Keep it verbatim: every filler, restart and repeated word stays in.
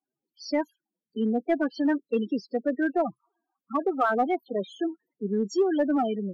Chef, ഇന്നത്തെ ഭക്ഷണം എനിക്ക് ഇഷ്ടപ്പെട്ടു കേട്ടോ. അത് വളരെ ഫ്രഷും രുചിയുള്ളതുമായിരുന്നു.